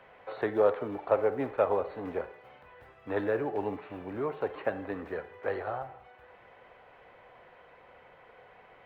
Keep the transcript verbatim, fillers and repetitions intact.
Seyyâtul mukarrebin fehvasınca neleri olumsuz buluyorsa kendince veya